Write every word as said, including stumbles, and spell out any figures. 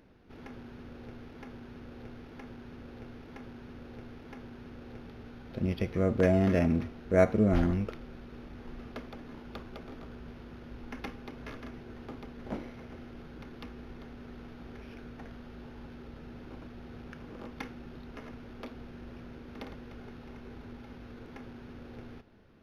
Then you take the rubber band and wrap it around.